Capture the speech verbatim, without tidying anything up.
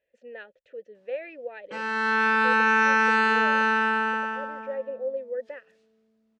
his mouth to its very widest. The other dragon only roared back.